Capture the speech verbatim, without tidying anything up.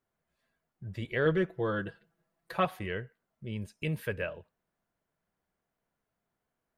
The Arabic word "kafir" means infidel.